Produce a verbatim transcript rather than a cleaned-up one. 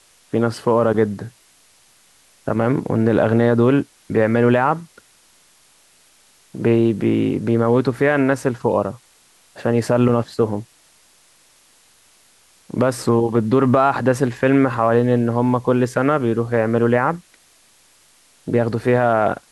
في ناس فقراء جدا. تمام. وان الاغنياء دول بيعملوا لعب بي بي بيموتوا فيها الناس الفقراء عشان يسلوا نفسهم. بس وبتدور بقى احداث الفيلم حوالين ان هم كل سنة بيروحوا يعملوا لعب بياخدوا فيها